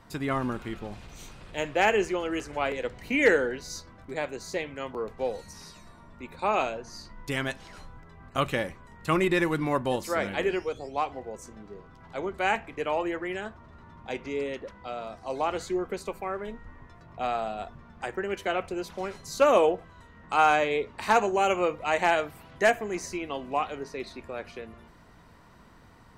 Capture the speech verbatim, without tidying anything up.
to the armor people. And that is the only reason why it appears you have the same number of bolts. Because... Damn it. Okay. Tony did it with more bolts. That's right. Than I, I did it with a lot more bolts than you did. I went back and did all the arena. I did uh, a lot of sewer crystal farming. Uh, I pretty much got up to this point. So, I have a lot of... A, I have definitely seen a lot of this H D collection.